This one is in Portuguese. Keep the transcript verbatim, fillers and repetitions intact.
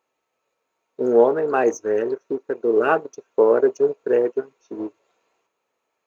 Um homem mais velho fica do lado de fora de um prédio antigo.